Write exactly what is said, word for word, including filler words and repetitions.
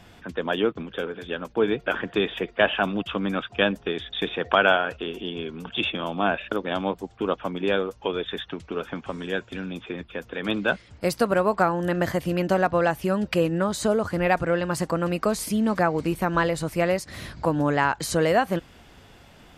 gente mayor que muchas veces ya no puede. La gente se casa mucho menos que antes, se separa y, y muchísimo más. Lo que llamamos ruptura familiar o desestructuración familiar tiene una incidencia tremenda. Esto provoca un envejecimiento en la población que no solo genera problemas económicos, sino que agudiza males sociales como la soledad.